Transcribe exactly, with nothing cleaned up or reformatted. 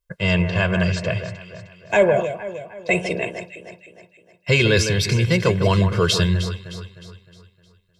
and have a nice day. I will. Thank you, Nick. Hey, listeners, can you think of one person